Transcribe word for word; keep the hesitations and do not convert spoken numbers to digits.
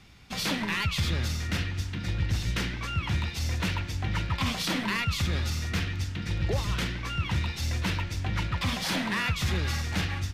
Action. Action. Action. Go on. Action. Action.